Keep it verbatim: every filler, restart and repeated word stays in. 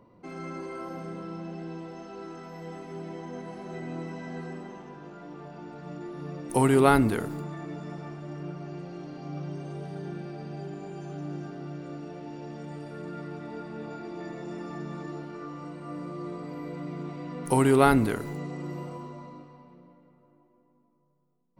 Oleander, Oleander,